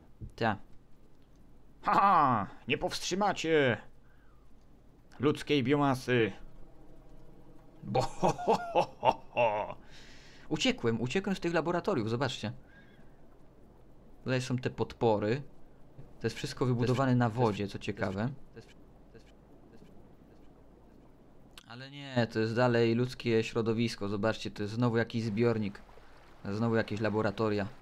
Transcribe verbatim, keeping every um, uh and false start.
Tak. Haha! Nie powstrzymacie ludzkiej biomasy. Bo ho, ho, ho, ho, ho. Uciekłem, uciekłem z tych laboratoriów, zobaczcie. Tutaj są te podpory. To jest wszystko wybudowane na wodzie, co ciekawe. Ale nie, to jest dalej ludzkie środowisko. Zobaczcie, to jest znowu jakiś zbiornik. Znowu jakieś laboratoria.